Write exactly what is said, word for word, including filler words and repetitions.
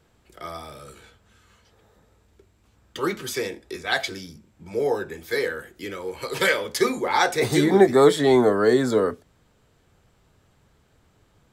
uh, three percent is actually more than fair, you know. Well, two, I take two. Are you negotiating a raise or